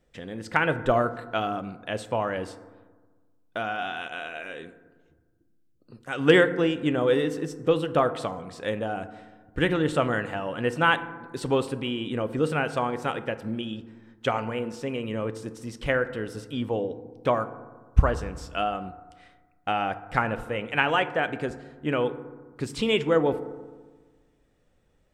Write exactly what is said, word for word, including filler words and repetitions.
And it's kind of dark um, as far as uh, lyrically, you know, it's, it's those are dark songs, and uh, particularly Somewhere in Hell. And it's not supposed to be, you know, if you listen to that song, it's not like that's me, John Wayne, singing. You know, it's it's these characters, this evil, dark presence um, uh, kind of thing. And I like that because, you know, because Teenage Werewolf